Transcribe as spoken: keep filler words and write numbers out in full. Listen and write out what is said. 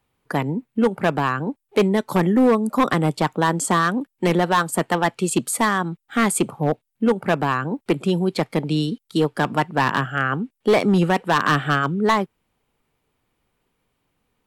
กันหลวงพระบางเป็นนครหลวงของอาณาจักรล้านช้างในระหว่างศตวรรษที่สิบสาม ห้าสิบหกหลวงพระบางเป็นที่รู้จักกันดีเกี่ยวกับวัดวาอาหามและมีวัดวาอาหามหลาย